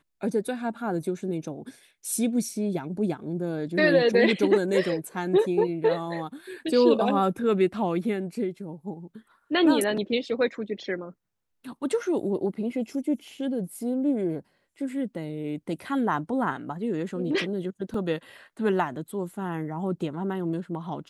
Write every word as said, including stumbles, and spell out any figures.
而且最害怕的就是那种西不西洋不洋的，就是中不中的那种餐厅，你知道吗？就啊特别讨厌这种。那你呢？你平时会出去吃吗？我就是我我平时出去吃的几率。就是得得看懒不懒吧，就有些时候你真的就是特别特别懒得做饭，然后点外卖又没有什么好